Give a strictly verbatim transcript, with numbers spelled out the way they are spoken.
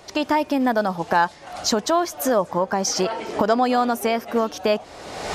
式体験などのほか、書調室を公開し、子ども用の制服を着て